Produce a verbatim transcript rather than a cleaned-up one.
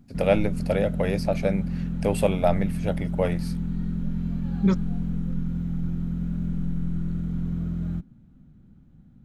تتغلب في طريقة كويسة عشان توصل للعميل في شكل كويس.